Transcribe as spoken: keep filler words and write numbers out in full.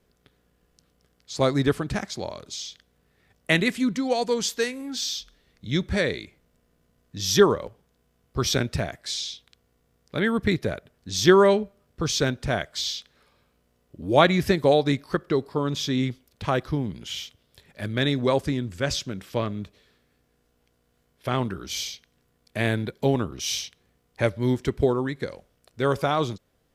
Slightly different tax laws. And if you do all those things, you pay zero percent tax. Let me repeat that. Zero percent tax. Why do you think all the cryptocurrency tycoons and many wealthy investment fund founders and owners have moved to Puerto Rico? There are thousands.